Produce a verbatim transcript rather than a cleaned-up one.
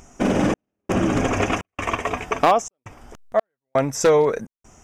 Awesome. All right, everyone. So